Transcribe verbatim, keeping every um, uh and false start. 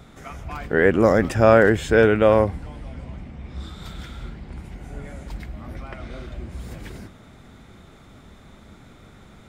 Red line tires said it all.